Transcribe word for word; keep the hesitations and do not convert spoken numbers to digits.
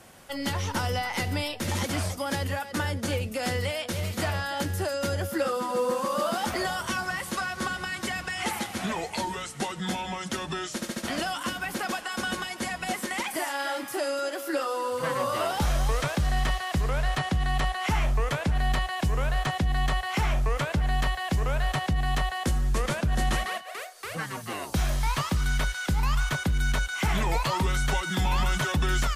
Holla at me, I just wanna drop my jiggle it down to the floor. No arrest, but my mind your best. No arrest, but my mind your best. No arrest, but my mind your business. Down to the floor. No arrest, but my mind your best.